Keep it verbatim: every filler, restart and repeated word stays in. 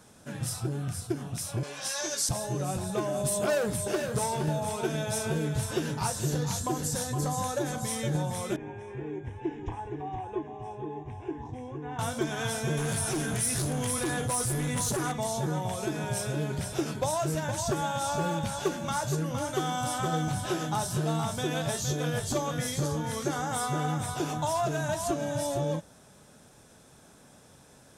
سال الله دوباره از چشمان ستاره میباره خونمه میخونه باز میشم آماره بازم شب مجنونم از غم عشق تو میخونم آرزو